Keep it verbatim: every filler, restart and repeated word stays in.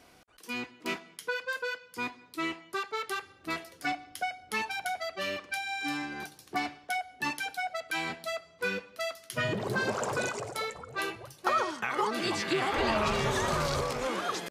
Oh, buon